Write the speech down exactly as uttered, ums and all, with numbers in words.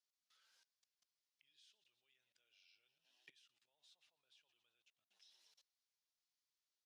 Ils sont de moyenne d'âge jeune et souvent sans formation de management.